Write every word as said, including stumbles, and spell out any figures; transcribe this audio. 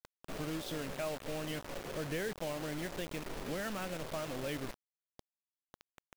producer in California or dairy farmer, and you're thinking, where am I going to find the labor?